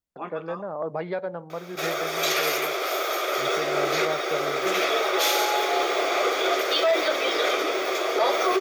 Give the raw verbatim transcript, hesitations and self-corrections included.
और कर बताओ। लेना और भैया का नंबर भी भेज देना मुझे एक बार, जिससे मैं भी बात कर लूँगा।